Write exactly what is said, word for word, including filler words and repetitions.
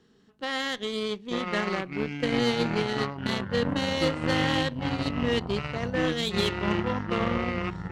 Paris vit dans la bouteille, un de mes amis me dit à l'oreiller bon bon bon.